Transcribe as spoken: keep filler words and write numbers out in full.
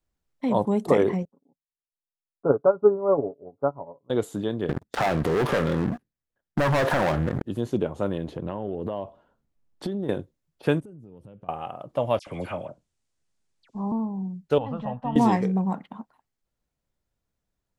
它也不哦，会改对太多。对，但是因为我我刚好那个时间点差很多，我可能漫画看完了已经是两三年前，然后我到今年前阵子我才把动画全部看完。哦，对，我是那你觉得动从第一集的，画还是漫画比较好看？